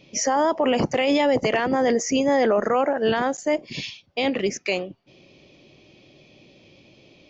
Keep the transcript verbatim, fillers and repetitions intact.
Protagonizada por la estrella veterana del cine del horror Lance Henriksen.